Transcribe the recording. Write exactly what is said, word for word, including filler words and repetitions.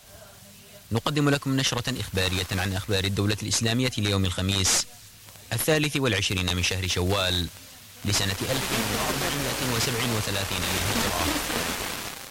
نقدم لكم نشرة إخبارية عن أخبار الدولة الإسلامية ليوم الخميس الثالث والعشرين من شهر شوال لسنة ألف وأربعمائة وسبع وثلاثين للهجرة.